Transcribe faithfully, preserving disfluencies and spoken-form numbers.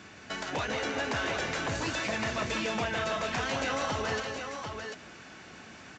One in the night, we can never be a one of a kind.